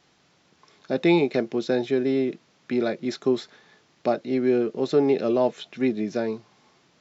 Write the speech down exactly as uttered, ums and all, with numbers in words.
I think it can potentially be like East Coast but it will also need a lot of redesign